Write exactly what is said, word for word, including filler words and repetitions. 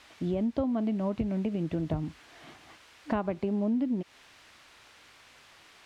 ఎంతోమంది నోటి నుండి వింటుంటాం. కాబట్టి ముందు